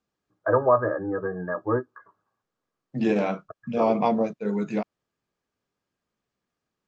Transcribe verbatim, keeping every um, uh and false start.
I don't watch any other network. Yeah, no, I'm I'm right there with you.